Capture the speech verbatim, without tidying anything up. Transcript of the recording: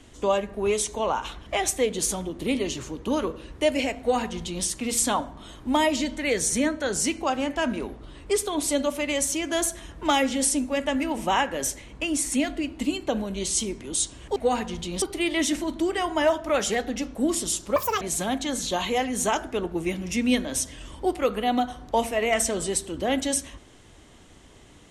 histórico escolar. Esta edição do Trilhas de Futuro teve recorde de inscrição, mais de trezentos e quarenta mil. Estão sendo oferecidas mais de cinquenta mil vagas em cento e trinta municípios. O recorde de inscrição do Trilhas de Futuro é o maior projeto de cursos profissionalizantes já realizado pelo governo de Minas. O programa oferece aos estudantes